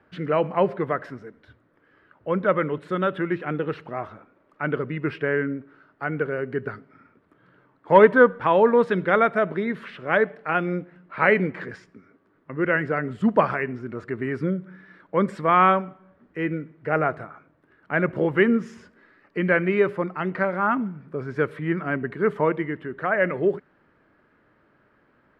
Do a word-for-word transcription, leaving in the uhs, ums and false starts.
Glauben aufgewachsen sind. Und da benutzt er natürlich andere Sprache, andere Bibelstellen, andere Gedanken. Heute, Paulus im Galaterbrief schreibt an Heidenchristen. Man würde eigentlich sagen, Superheiden sind das gewesen. Und zwar in Galata, eine Provinz in der Nähe von Ankara. Das ist ja vielen ein Begriff, heutige Türkei, eine hoch